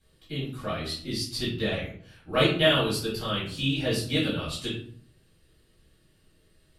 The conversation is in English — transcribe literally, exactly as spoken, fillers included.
in Christ is today. Right now is the time he has given us to